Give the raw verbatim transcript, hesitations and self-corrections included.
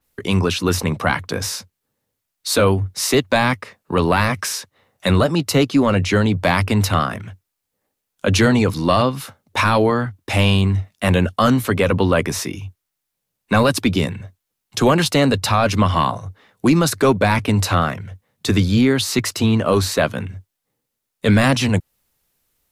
English listening practice. So sit back, relax, and let me take you on a journey back in time. A journey of love, power, pain, and an unforgettable legacy. Now let's begin. To understand the Taj Mahal, we must go back in time to the year sixteen oh seven. Imagine a